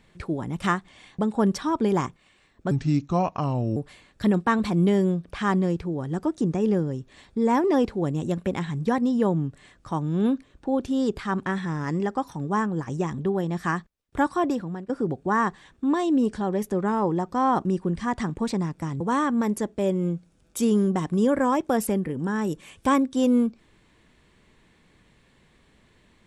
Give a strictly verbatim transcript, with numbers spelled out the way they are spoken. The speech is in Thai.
ถั่วนะคะบางคนชอบเลยแหละบางทีก็เอาขนมปังแผ่นหนึ่งทาเนยถั่วแล้วก็กินได้เลยแล้วเนยถั่วเนี่ยยังเป็นอาหารยอดนิยมของผู้ที่ทำอาหารแล้วก็ของว่างหลายอย่างด้วยนะคะเพราะข้อดีของมันก็คือบอกว่าไม่มีคอเลสเตอรอลแล้วก็มีคุณค่าทางโภชนาการว่ามันจะเป็นจริงแบบนี้ ร้อยเปอร์เซ็นต์ หรือไม่การกิน